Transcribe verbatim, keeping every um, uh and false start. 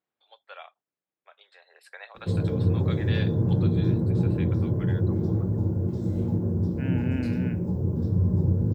思ったら、まあ、いいんじゃないですかね。私たちもそのおかげでもっと充実した生活を送れると思うので。うんうんうん。